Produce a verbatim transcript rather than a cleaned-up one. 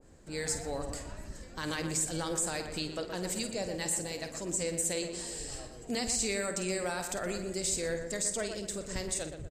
Years of work, and I'm alongside people, and if you get an S N A that comes in, say, next year or the year after or even this year, they're straight into a pension.